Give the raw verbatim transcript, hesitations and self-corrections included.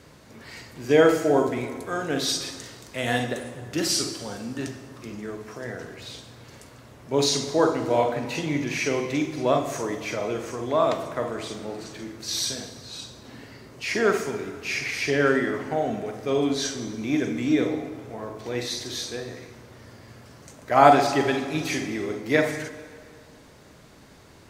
Therefore, be earnest and disciplined in your prayers. Most important of all, continue to show deep love for each other, for love covers a multitude of sins. Cheerfully share your home with those who need a meal or a place to stay. God has given each of you a gift